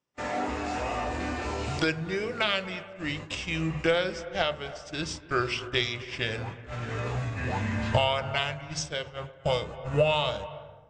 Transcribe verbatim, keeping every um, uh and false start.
The new ninety-three Q does have a sister station on ninety-seven point one.